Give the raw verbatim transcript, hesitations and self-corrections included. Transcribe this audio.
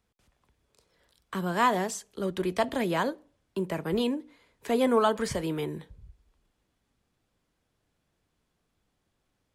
A vegades, l'autoritat reial, intervenint, feia anul·lar el procediment.